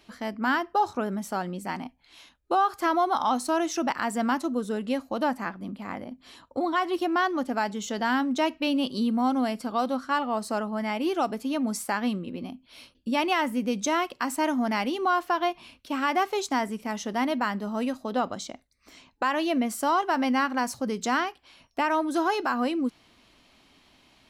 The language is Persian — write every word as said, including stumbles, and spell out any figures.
خدمت باخ رو مثال میزنه. باخ تمام آثارش رو به عظمت و بزرگی خدا تقدیم کرده. اونقدری که من متوجه شدم جک بین ایمان و اعتقاد و خلق آثار هنری رابطه مستقیم میبینه. یعنی از دید جک اثر هنری موفقه که هدفش نزدیکتر شدن بنده های خدا باشه. برای مثال و به نقل از خود جک، در آموزه های بهایی